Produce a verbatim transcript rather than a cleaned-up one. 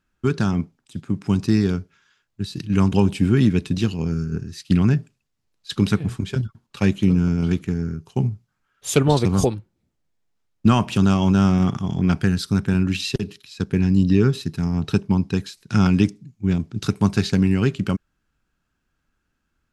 veux, tu as un petit peu pointé euh, le- l'endroit où tu veux, il va te dire euh, ce qu'il en est. C'est comme ça qu'on Ok. fonctionne. On travaille avec, une, avec euh, Chrome pour Seulement avec savoir. Chrome. Non, puis on a, on a, on appelle ce qu'on appelle un logiciel qui s'appelle un I D E. C'est un traitement de texte, un, lec- oui, un traitement de texte amélioré qui permet